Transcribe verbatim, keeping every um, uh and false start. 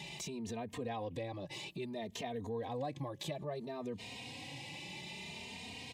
teams, and I'd put Alabama in that category. I like Marquette right now. They're